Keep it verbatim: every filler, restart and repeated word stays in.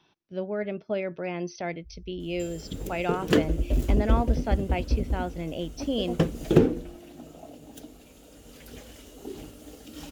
the word employer brand started to be used quite often. And then all of a sudden by two thousand eighteen,